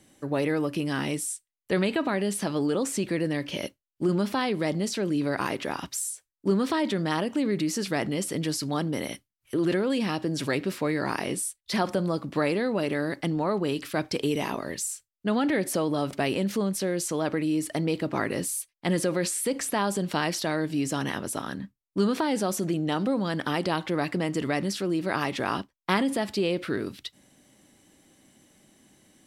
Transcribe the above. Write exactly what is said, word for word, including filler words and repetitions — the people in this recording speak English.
whiter looking eyes. Their makeup artists have a little secret in their kit, Lumify Redness Reliever Eye Drops. Lumify dramatically reduces redness in just one minute. It literally happens right before your eyes to help them look brighter, whiter, and more awake for up to eight hours. No wonder it's so loved by influencers, celebrities, and makeup artists, and has over six thousand five-star reviews on Amazon. Lumify is also the number one eye doctor recommended redness reliever eye drop, and it's F D A approved.